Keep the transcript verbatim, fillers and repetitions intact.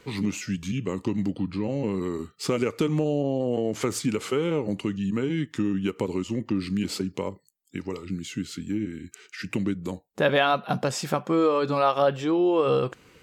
Je me suis dit, ben, comme beaucoup de gens, euh, ça a l'air tellement facile à faire, entre guillemets, qu'il n'y a pas de raison que je m'y essaye pas. Et voilà, je m'y suis essayé et je suis tombé dedans. T'avais un, un passif un peu dans la radio euh...